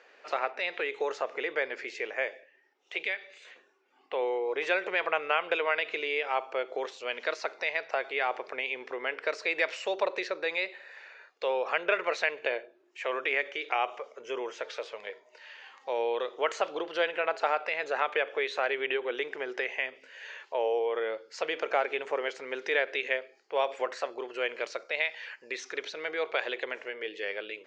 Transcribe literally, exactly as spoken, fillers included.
चाहते हैं तो ये कोर्स आपके लिए बेनिफिशियल है। ठीक है, तो रिजल्ट में अपना नाम डलवाने के लिए आप कोर्स ज्वाइन कर सकते हैं ताकि आप अपनी इम्प्रूवमेंट कर सकें। यदि आप सौ प्रतिशत देंगे तो हंड्रेड परसेंट श्योरिटी है कि आप ज़रूर सक्सेस होंगे। और व्हाट्सएप ग्रुप ज्वाइन करना चाहते हैं जहां पे आपको ये सारी वीडियो के लिंक मिलते हैं और सभी प्रकार की इन्फॉर्मेशन मिलती रहती है, तो आप व्हाट्सएप ग्रुप ज्वाइन कर सकते हैं। डिस्क्रिप्शन में भी और पहले कमेंट में मिल जाएगा लिंक।